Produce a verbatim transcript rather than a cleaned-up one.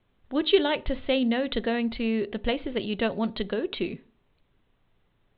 Would you like to say no to going to the places that you don't want to go to?